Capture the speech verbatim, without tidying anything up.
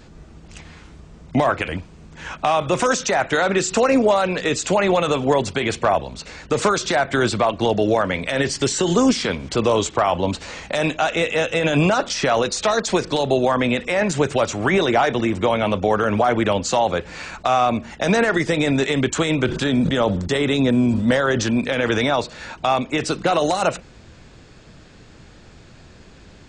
Marketing. Uh, the first chapter, I mean, it's twenty-one, it's twenty-one of the world's biggest problems. The first chapter is about global warming, and it's the solution to those problems. And uh, in, in a nutshell, it starts with global warming, it ends with what's really, I believe, going on the border and why we don't solve it. Um, and then everything in, the, in between, between, you know, dating and marriage and, and everything else. Um, it's got a lot of